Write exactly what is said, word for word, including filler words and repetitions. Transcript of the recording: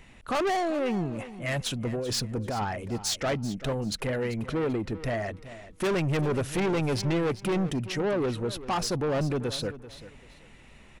"Coming!" answered the voice of the guide, its strident tones carrying clearly to Tad, filling him with a feeling as near akin to joy as was possible under the surface.